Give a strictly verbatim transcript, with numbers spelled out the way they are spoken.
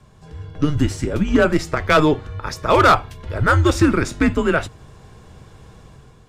donde se había destacado hasta ahora, ganándose el respeto de las